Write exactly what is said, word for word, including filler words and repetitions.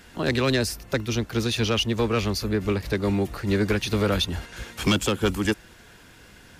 No, Jagiellonia jest w tak dużym kryzysie, że aż nie wyobrażam sobie, by Lech tego mógł nie wygrać i to wyraźnie. W meczach dwudziestym